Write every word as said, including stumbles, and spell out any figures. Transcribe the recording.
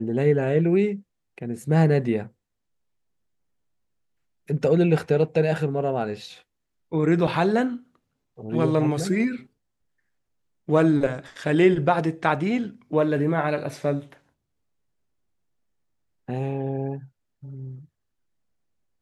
اللي ليلى علوي كان اسمها نادية. انت قول الاختيارات تاني اخر مرة معلش. أريد حلا، اريد ولا حلا. المصير، ولا خليل بعد التعديل، ولا دماء على الأسفلت؟ آه...